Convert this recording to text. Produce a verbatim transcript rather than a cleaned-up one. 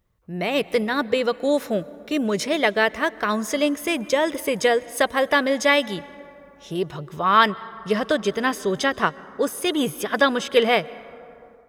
मैं इतना बेवकूफ हूँ कि मुझे लगा था काउंसलिंग से जल्द से जल्द सफलता मिल जाएगी। हे भगवान, यह तो जितना सोचा था उससे भी ज़्यादा मुश्किल है।